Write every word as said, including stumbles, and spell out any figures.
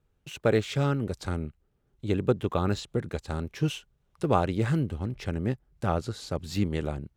بہٕ چھس پریشان گژھان ییٚلہ بہٕ دکانس پیٹھ گژھان چھس تہٕ واریاہن دۄہن چھنہٕ مےٚ تازٕ سبزی میلان۔